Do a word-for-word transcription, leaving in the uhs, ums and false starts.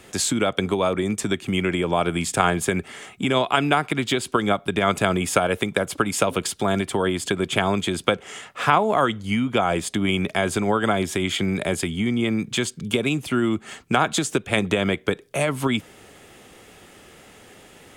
to suit up and go out into the community a lot of these times. And, you know, I'm not going to just bring up the downtown east side. I think that's pretty self-explanatory as to the challenges. But how are you guys doing as an organization, as a union, just getting through not just the pandemic, but every